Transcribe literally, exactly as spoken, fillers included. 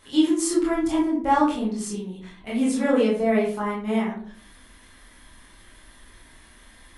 Even Superintendent Bell came to see me, and he's really a very fine man.